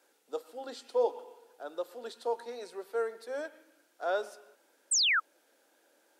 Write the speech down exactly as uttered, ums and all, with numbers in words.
The foolish talk. And the foolish talk here is referring to as